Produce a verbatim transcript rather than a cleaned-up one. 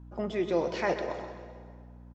工具就太多了。